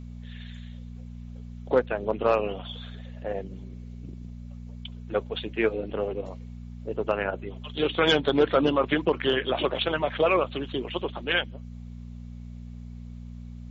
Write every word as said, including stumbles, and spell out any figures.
cuesta encontrar eh, lo positivo dentro de lo, de lo tan negativo. Yo extraño entender también, Martín, porque las ocasiones más claras las tuvisteis vosotros también, ¿no?